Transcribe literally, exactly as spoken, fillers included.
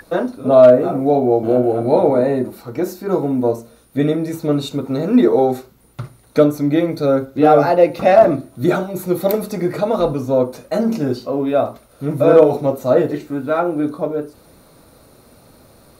Nein, wow, wow, wow, wow, wow, ey, du vergisst wiederum was. Wir nehmen diesmal nicht mit dem Handy auf. Ganz im Gegenteil. Wir ja. haben eine Cam. Wir haben uns eine vernünftige Kamera besorgt. Endlich. Oh ja. Wurde äh, auch mal Zeit. Ich würde sagen, wir kommen jetzt